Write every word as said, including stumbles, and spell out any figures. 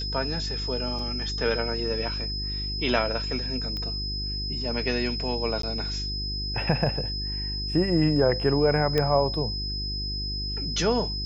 España se fueron este verano allí de viaje y la verdad es que les encantó y ya me quedé yo un poco con las ganas. Sí, ¿y a qué lugares has viajado tú? ¿Yo?